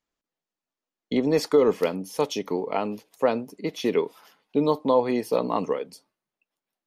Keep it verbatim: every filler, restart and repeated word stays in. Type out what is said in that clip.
Even his girlfriend Sachiko and friend Ichiro do not know he is an android.